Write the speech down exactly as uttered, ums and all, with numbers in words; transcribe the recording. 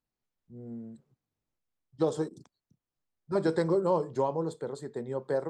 Mm, yo soy, no, yo tengo, no, yo amo los perros y he tenido perros.